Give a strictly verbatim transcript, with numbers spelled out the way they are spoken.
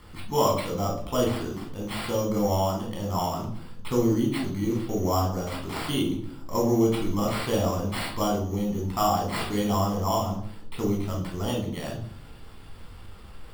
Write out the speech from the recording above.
book about the places, and so go on and on till we reach the beautiful wide restless sea, over which we must sail in spite of wind and tide, straight on and on till we come to land again.